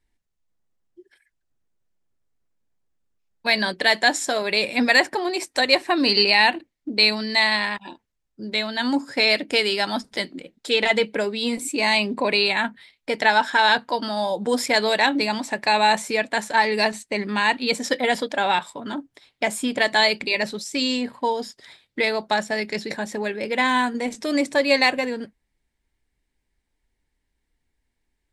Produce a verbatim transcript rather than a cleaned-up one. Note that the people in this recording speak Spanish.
Bueno, trata sobre, en verdad es como una historia familiar de una, de una mujer que digamos te- que era de provincia en Corea, que trabajaba como buceadora, digamos, sacaba ciertas algas del mar y ese su- era su trabajo, ¿no? Y así trataba de criar a sus hijos, luego pasa de que su hija se vuelve grande, es toda una historia larga de un...